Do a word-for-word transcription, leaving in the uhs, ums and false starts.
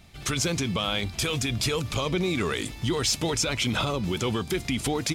Presented by Tilted Kilt Pub and Eatery, your sports action hub with over fifty-four teams.